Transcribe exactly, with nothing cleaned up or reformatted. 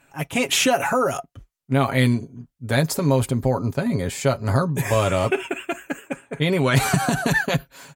I can't shut her up. No, and that's the most important thing is shutting her butt up. Anyway,